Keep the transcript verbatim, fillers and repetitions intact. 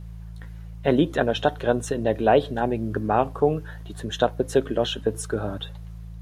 Er liegt an der Stadtgrenze in der gleichnamigen Gemarkung, die zum Stadtbezirk Loschwitz gehört.